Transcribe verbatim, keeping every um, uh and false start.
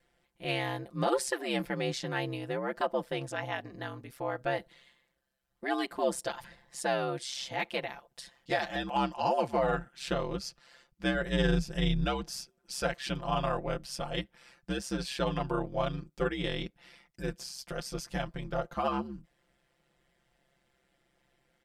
And most of the information I knew. There were a couple things I hadn't known before, but really cool stuff. So check it out. Yeah, and on all of our shows, there is a notes section on our website. This is show number one thirty-eight. It's stressless camping dot com.